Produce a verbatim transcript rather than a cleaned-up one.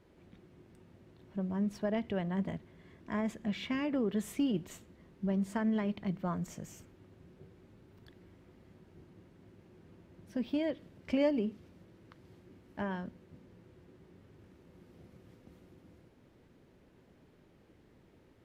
from one swara to another, as a shadow recedes when sunlight advances. So here clearly uh,